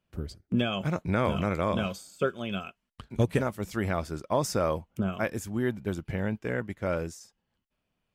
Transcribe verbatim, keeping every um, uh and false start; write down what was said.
person. No. I don't know. No, not at all. No, certainly not. Okay. Not for Three Houses. Also, no. I, it's weird that there's a parent there because